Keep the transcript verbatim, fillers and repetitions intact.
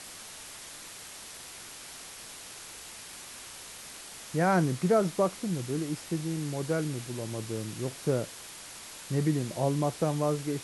Yani biraz baktım da böyle istediğim model mi bulamadım, yoksa ne bileyim almaktan vazgeçtim